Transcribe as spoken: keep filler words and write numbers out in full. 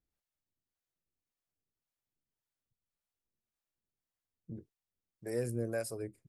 بإذن الله يا صديقي.